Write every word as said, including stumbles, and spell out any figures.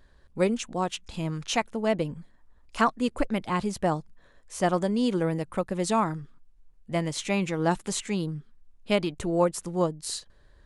Wrench watched him check the webbing, count the equipment at his belt, settle the needler in the crook of his arm. Then the stranger left the stream, headed towards the woods.